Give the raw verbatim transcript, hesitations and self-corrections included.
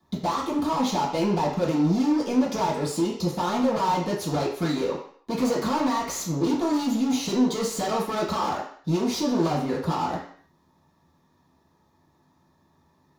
Back in car shopping by putting you in the driver's seat to find a ride that's right for you. Because at CarMax, we believe you shouldn't just settle for a car. You should love your car.